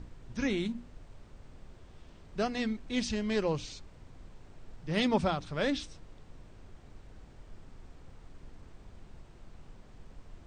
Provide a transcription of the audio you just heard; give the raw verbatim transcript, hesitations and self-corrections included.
drie, dan is inmiddels de hemelvaart geweest.